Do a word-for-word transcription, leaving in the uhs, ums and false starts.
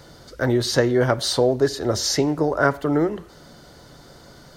And you say you have sold this in a single afternoon?